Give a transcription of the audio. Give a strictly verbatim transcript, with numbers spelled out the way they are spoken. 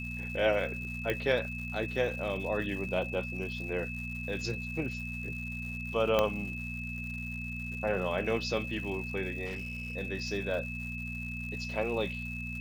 Uh, I can't I can't um argue with that definition there. It's but um I don't know. I know some people who play the game and they say that it's kind of like